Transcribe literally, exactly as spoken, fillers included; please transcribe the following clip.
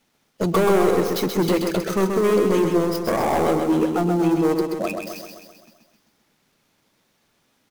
The goal is to predict appropriate labels for all of the unlabeled points.